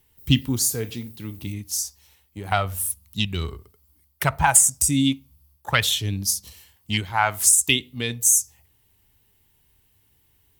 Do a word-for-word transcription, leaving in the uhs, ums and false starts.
people surging through gates. You have, you know, capacity questions. You have statements.